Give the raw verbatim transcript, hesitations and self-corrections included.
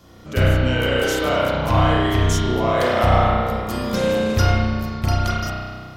Deafness that hides who I am.